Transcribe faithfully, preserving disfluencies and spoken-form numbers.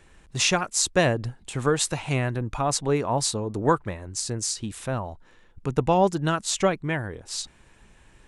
The shot sped, traversed the hand and possibly also the workman since he fell, but the ball did not strike Marius.